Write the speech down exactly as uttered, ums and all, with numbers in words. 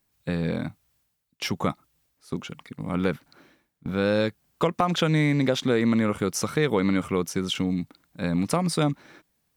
אה, תשוקה, סוג של, כאילו, הלב. וכל פעם כשאני ניגש ל... אם אני הולך להיות שכיר, או אם אני הולך להוציא איזשהו אה, מוצר מסוים,